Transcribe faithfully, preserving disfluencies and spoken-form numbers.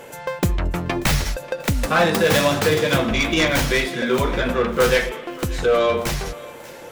Hi, this is a demonstration of D T M S based load control project. So